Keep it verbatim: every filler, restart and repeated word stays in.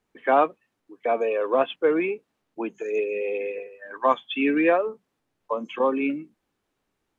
we have. We have a Raspberry with a Rust serial controlling